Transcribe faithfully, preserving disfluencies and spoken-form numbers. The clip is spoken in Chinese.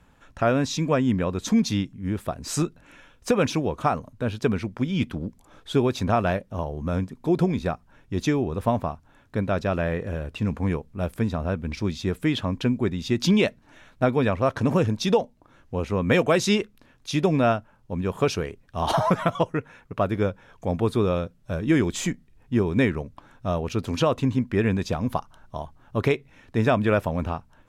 台湾新冠疫苗的冲击与反思。这本书我看了，但是这本书不易读，所以我请他来啊，我们沟通一下，也就有我的方法跟大家来呃，听众朋友来分享他这本书一些非常珍贵的一些经验。那跟我讲说他可能会很激动，我说没有关系，激动呢我们就喝水啊，然后把这个广播做的呃又有趣又有内容啊。我说总是要听听别人的讲法啊。OK， 等一下我们就来访问他。